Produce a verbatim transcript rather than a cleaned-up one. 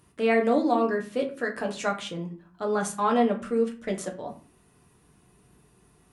They are no longer fit for construction unless on an approved principle.